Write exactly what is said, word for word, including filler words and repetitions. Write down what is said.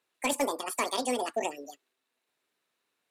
corrispondente alla storica regione della Curlandia.